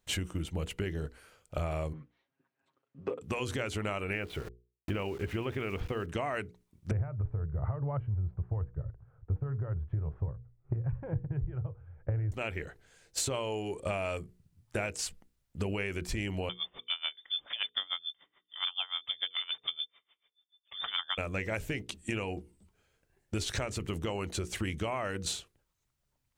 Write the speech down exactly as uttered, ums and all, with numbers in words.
Chukwu's much bigger. Um, th- those guys are not an answer. You know, if you're looking at a third guard, they had the third guard. Howard Washington's the fourth guard. The third guard is Geno Thorpe. Yeah, you know, and he's not here. So uh, that's the way the team was. Like, I think, you know, this concept of going to three guards